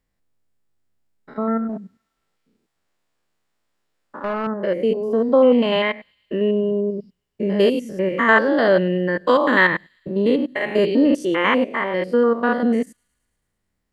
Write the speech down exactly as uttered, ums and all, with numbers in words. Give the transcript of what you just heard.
Ờ. Ờ, vậy thì chúng tôi nè, ừm, mình thấy thể thao rất là là tốt mà, tại vì cũng như chị ấy, hiện tại là chưa quan tâm đến